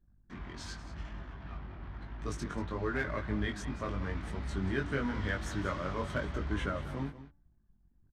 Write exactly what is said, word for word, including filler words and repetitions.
ist. Dass die Kontrolle auch im nächsten Parlament funktioniert. Wir haben im Herbst wieder Eurofighter-Beschaffung.